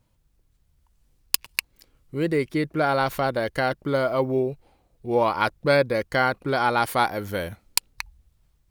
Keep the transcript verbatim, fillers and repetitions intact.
wuiɖekɛ kple alafa ɖeka kple ewo wɔ akpe ɖeka kple alafa eve.